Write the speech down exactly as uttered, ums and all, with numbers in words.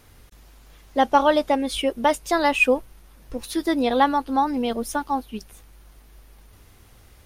La parole est à Monsieur Bastien Lachaud, pour soutenir l'amendement numéro cinquante-huit.